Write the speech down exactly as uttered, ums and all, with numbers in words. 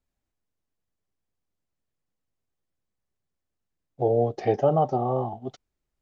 오, 대단하다.